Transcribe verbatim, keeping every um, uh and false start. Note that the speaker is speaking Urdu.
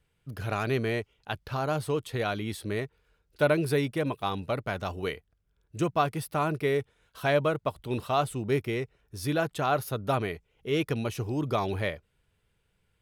گھرانے میں اٹھارہ سو چھیالیس میں ترنگزئی کے مقام پر پیدا ہوئے جو پاکستان کے خیبر پختونخوا صوبے کے ضلع چارسدہ میں ایک مشہور گاؤں ہے۔